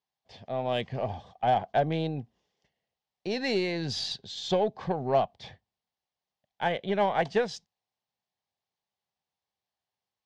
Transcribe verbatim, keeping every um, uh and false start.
I'm like, oh, I, I mean, it is so corrupt. I, you know, I just,